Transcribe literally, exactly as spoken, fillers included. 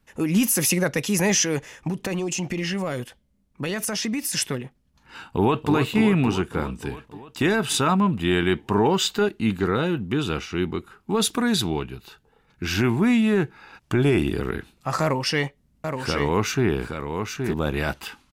Лица всегда такие, знаешь, будто они очень переживают. Боятся ошибиться, что ли? Вот плохие вот, вот, музыканты, вот, вот, вот, вот. те в самом деле просто играют без ошибок, воспроизводят. Живые плееры. А хорошие? Хорошие. Хорошие, хорошие творят.